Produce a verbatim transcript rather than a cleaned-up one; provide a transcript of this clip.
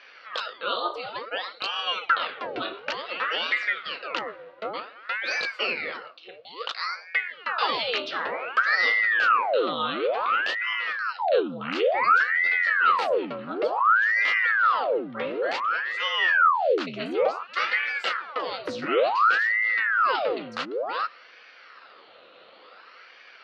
Because there's that's right.